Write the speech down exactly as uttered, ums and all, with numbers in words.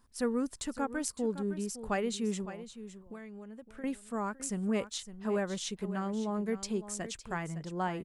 So Ruth took so up Ruth her school duties school quite, as usual, quite as usual, wearing one of the pretty frocks in which, however, she could no longer take such pride and delight.